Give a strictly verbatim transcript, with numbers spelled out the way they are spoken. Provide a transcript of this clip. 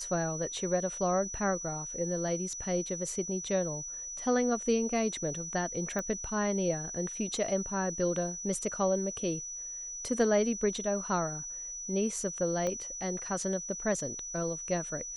Swale that she read a florid paragraph in the ladies' page of a Sydney journal telling of the engagement of that intrepid pioneer and future empire builder, Mister Colin McKeith, to the Lady Bridget O'Hara, niece of the late and cousin of the present Earl of Gaverick.